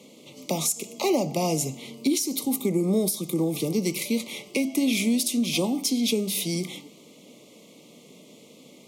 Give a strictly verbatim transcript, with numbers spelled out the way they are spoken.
Parce qu'à la base, il se trouve que le monstre que l'on vient de décrire était juste une gentille jeune fille